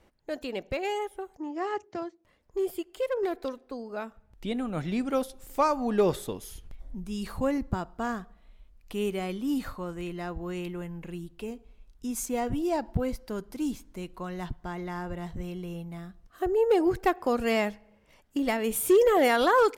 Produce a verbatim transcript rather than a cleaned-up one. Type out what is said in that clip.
No tiene perros, ni gatos, ni siquiera una tortuga. Tiene unos libros fabulosos, dijo el papá, que era el hijo del abuelo Enrique, y se había puesto triste con las palabras de Elena. A mí me gusta correr, y la vecina de al lado